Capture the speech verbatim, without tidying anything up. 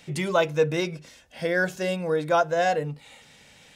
Do like the big hair thing where he's got that, and